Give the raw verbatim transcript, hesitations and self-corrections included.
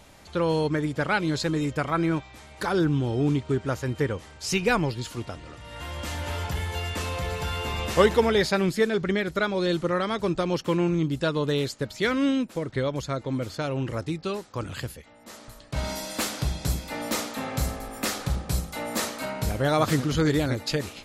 Nuestro Mediterráneo, ese Mediterráneo calmo, único y placentero. Sigamos disfrutándolo. Hoy, como les anuncié en el primer tramo del programa, contamos con un invitado de excepción porque vamos a conversar un ratito con el jefe. La Vega Baja incluso dirían el Cheri.